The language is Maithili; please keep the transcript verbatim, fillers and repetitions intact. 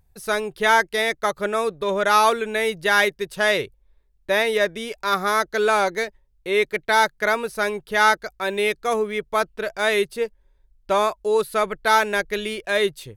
सङ्ख्याकेँ कखनहु दोहराओल नहि जायत छै, तेँ यदि अहाँक लग एक टा क्रम सङ्ख्याक अनेकहु विपत्र अछि तँ ओ सभ टा नकली अछि।